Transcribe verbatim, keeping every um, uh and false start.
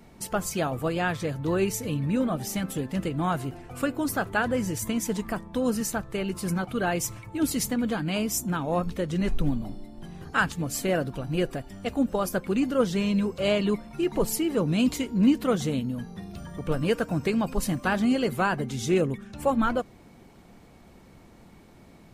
espacial Voyager dois, em mil novecentos e oitenta e nove, foi constatada a existência de quatorze satélites naturais e um sistema de anéis na órbita de Netuno. A atmosfera do planeta é composta por hidrogênio, hélio e, possivelmente, nitrogênio. O planeta contém uma porcentagem elevada de gelo formado a